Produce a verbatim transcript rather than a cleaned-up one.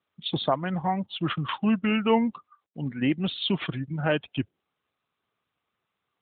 Zusammenhang zwischen Schulbildung und Lebenszufriedenheit gibt.